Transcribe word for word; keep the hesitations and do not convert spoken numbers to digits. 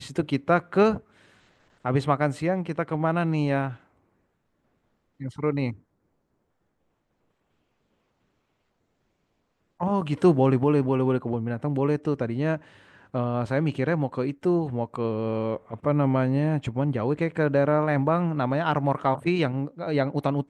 Di situ kita ke, habis makan siang kita kemana nih ya? Yang seru nih. Oh gitu, boleh boleh boleh boleh kebun binatang boleh tuh. Tadinya eh, saya mikirnya mau ke itu, mau ke apa namanya? Cuman jauh kayak ke daerah Lembang, namanya Armor Coffee yang yang hutan